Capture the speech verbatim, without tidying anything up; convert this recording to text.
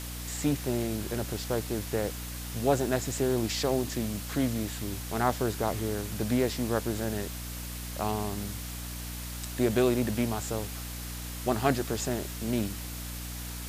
see things in a perspective that wasn't necessarily shown to you previously. When I first got here, the B S U represented um, the ability to be myself, one hundred percent me.